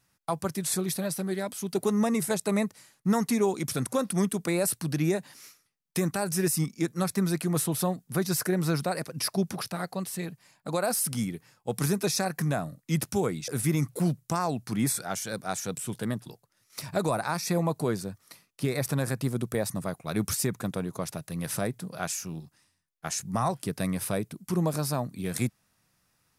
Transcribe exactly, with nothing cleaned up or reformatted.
ao Partido Socialista nessa maioria absoluta, quando manifestamente não tirou. E, portanto, quanto muito o P S poderia tentar dizer assim, nós temos aqui uma solução, veja se queremos ajudar, é, desculpe o que está a acontecer. Agora, a seguir, o Presidente achar que não e depois virem culpá-lo por isso, acho, acho absolutamente louco. Agora, acho é uma coisa, que é esta narrativa do P S não vai colar. Eu percebo que António Costa a tenha feito, acho, acho mal que a tenha feito, por uma razão, e a Rita